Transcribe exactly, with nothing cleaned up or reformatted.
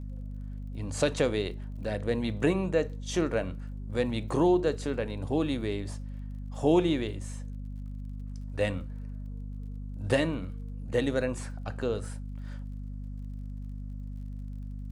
in such a way that when we bring the children, when we grow the children in holy ways, holy ways, then, then deliverance occurs.